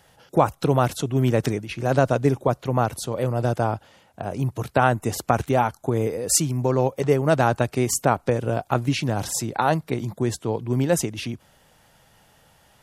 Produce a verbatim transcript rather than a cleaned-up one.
quattro marzo duemilatredici. La data del quattro marzo è una data eh, importante, spartiacque, simbolo, ed è una data che sta per avvicinarsi anche in questo duemilasedici